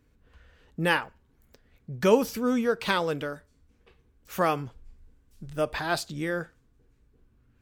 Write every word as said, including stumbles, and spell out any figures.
Now, go through your calendar from the past year